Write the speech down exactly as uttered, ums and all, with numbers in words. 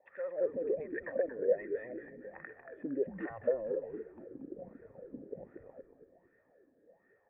Certainly think it needs a cold wash. Should just pop out.